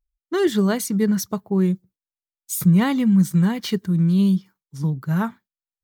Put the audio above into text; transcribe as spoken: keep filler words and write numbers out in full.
Ну и жила себе на спокое. Сняли мы, значит, у ней луга.